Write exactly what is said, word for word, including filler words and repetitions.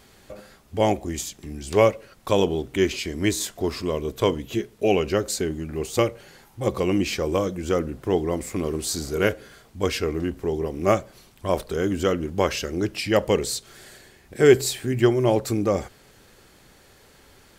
Banko ismimiz var. Kalabalık geçeceğimiz koşularda tabii ki olacak sevgili dostlar. Bakalım inşallah güzel bir program sunarım sizlere. Başarılı bir programla haftaya güzel bir başlangıç yaparız. Evet, videomun altında